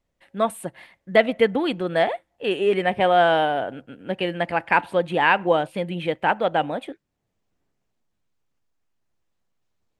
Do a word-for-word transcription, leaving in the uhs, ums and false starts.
Nossa, deve ter doído, né? E- Ele naquela, naquele, naquela cápsula de água sendo injetado o adamantio.